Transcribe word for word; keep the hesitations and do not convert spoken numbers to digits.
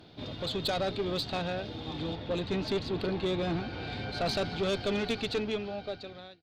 पशु चारा की व्यवस्था है, जो पॉलीथीन सीट्स वितरण किए गए हैं। साथ साथ जो है कम्युनिटी किचन भी हम लोगों का चल रहा है।